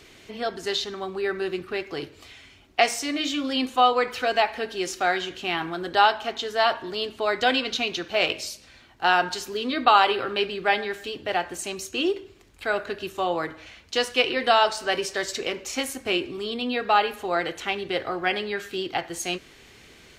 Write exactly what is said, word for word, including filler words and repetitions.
heel position when we are moving quickly. As soon as you lean forward, throw that cookie as far as you can. When the dog catches up, lean forward. Don't even change your pace. Um, just lean your body, or maybe run your feet but at the same speed. Throw a cookie forward. Just get your dog so that he starts to anticipate leaning your body forward a tiny bit or running your feet at the same